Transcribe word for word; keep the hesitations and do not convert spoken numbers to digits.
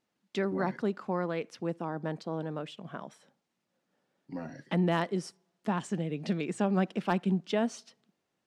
directly right. correlates with our mental and emotional health. Right. And that is fascinating to me. So I'm like, if I can just